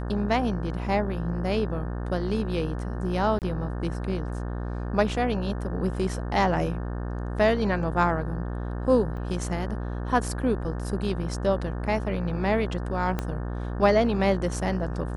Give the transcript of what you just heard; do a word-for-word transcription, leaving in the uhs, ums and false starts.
invented Harry endeavored to alleviate the odium of these guilds by sharing it with his ally, Ferdinand of Aragon, who, he said, had scrupled to give his daughter Catherine in marriage to Arthur, while any male descendant of